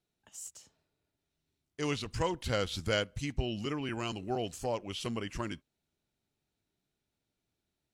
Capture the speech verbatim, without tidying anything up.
It was a protest that people literally around the world thought was somebody trying to